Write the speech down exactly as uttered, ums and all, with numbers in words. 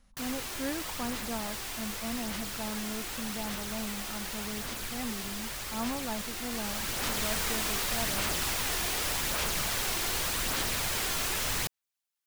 When it grew quite dark, and Anna had gone racing down the lane on her way to prayer meeting, Alma lighted her lamp to read Gilbert's letter.